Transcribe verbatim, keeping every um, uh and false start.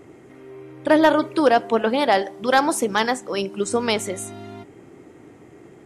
Tras la ruptura, por lo general, duramos semanas o incluso meses.